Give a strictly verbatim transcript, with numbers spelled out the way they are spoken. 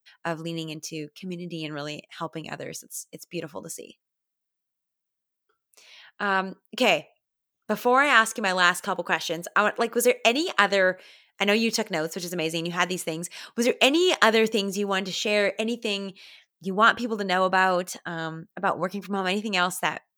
of leaning into community and really helping others. It's it's beautiful to see. Um, okay. Before I ask you my last couple questions, I want, like, was there any other, I know you took notes, which is amazing. You had these things. Was there any other things you wanted to share? Anything you want people to know about, um, about working from home? Anything else that